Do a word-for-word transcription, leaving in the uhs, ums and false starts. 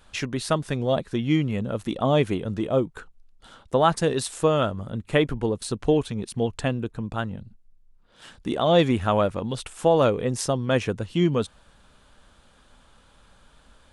should be something like the union of the ivy and the oak. The latter is firm and capable of supporting its more tender companion. The ivy, however, must follow in some measure the humours